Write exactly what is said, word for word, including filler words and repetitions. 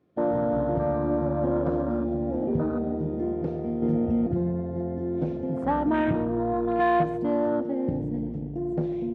Inside my room, love still visits.